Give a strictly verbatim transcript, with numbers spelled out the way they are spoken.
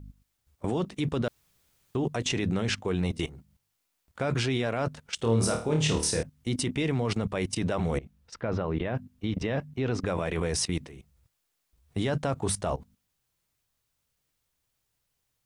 Вот и подошел очередной школьный день. «Как же я рад, что он закончился, и теперь можно пойти домой», — сказал я, идя и разговаривая с Витой. «Я так устал».